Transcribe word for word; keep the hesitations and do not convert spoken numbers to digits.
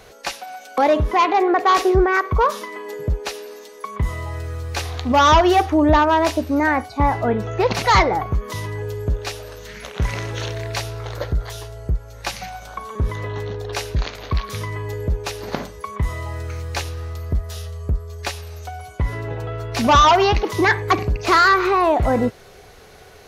और एक पैटर्न बताती हूँ मैं आपको। वाव, ये फूला वाला कितना अच्छा है और इसके कलर। वाव, ये कितना अच्छा है और